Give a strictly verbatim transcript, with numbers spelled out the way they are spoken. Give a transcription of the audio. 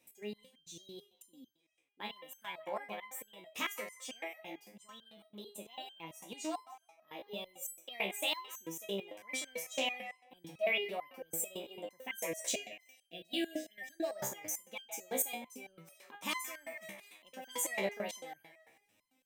three G P. My name is Kyle Borg, and I'm sitting in the pastor's chair, and joining me today, as usual, uh, is Aaron Sams, who's sitting in the parishioner's chair, and Barry York, who is sitting in the professor's chair. And you, our humble listeners, get to listen to a pastor, a professor, and a parishioner